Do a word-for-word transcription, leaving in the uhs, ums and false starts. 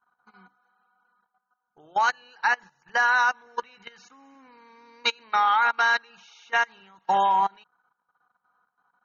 والأزلام رجس من عمل الشيطان